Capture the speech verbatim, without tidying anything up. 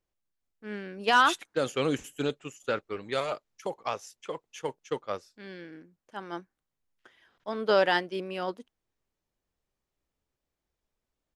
Hmm, yağ. Piştikten sonra üstüne tuz serpiyorum. Ya çok az. Çok çok çok az. Hmm, tamam. Onu da öğrendiğim iyi oldu.